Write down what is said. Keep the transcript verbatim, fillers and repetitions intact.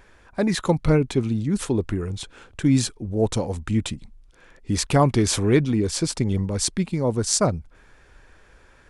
and his comparatively youthful appearance to his water of beauty, his countess readily assisting him by speaking of a son